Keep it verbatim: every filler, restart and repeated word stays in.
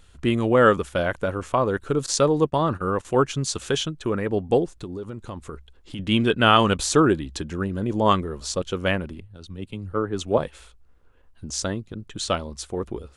being aware of the fact that her father could have settled upon her a fortune sufficient to enable both to live in comfort. He deemed it now an absurdity to dream any longer of such a vanity as making her his wife, and sank into silence forthwith.